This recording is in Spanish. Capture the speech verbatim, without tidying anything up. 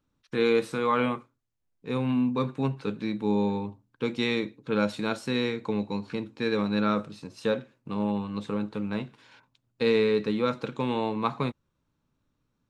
Sí, eso igual es un buen punto, tipo, creo que relacionarse como con gente de manera presencial, no, no solamente online, eh, te ayuda a estar como más conectado